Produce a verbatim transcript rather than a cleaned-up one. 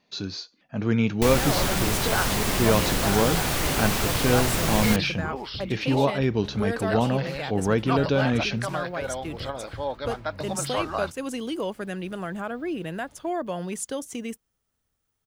and we need worker support if we are to grow and fulfill our mission. If you are able to make a one-off or regular donation, but enslaved folks, it was illegal for them to even learn how to read, and that's horrible. And we still see these